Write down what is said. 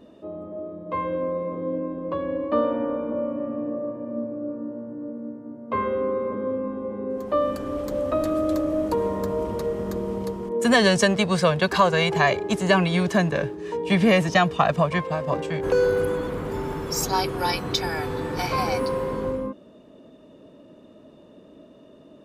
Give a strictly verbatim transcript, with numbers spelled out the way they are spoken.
真的人生地不熟，你就靠着一台一直让你 U turn 的 G P S 这样跑来跑去，跑来跑去。Slight right turn ahead.